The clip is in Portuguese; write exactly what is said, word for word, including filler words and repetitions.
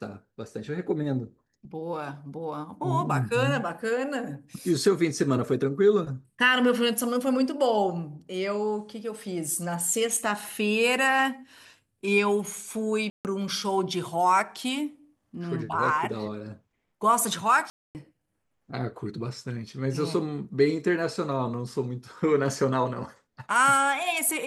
Tá, bastante. Eu recomendo. Boa, boa. Oh, bacana, Uhum. bacana. E o seu fim de semana foi tranquilo? Cara, meu final de semana foi muito bom. Eu, o que que eu fiz? Na sexta-feira, eu fui para um show de rock Show num de rock, bar. da hora. Gosta de rock? Ah, curto bastante. Mas eu sou É. bem internacional, não sou muito nacional, não. Ah, é esse.